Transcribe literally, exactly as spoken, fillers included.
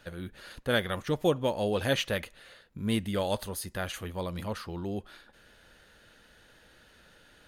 nevű Telegram csoportba, ahol hashtag média atrocitás vagy valami hasonló